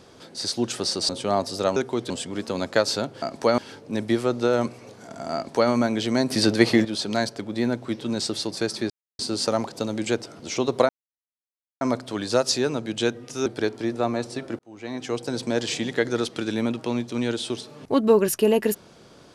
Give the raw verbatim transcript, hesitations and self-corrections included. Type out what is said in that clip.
се случва с Националната здравна, който е осигурителна каса. Не бива да поемаме ангажименти за две хиляди и осемнадесета година, които не са в съответствие с рамката на бюджета. Защо да правим актуализация на бюджет приет преди два месеца и при положение, че още не сме решили как да разпределиме допълнителния ресурс? От Българския лекарски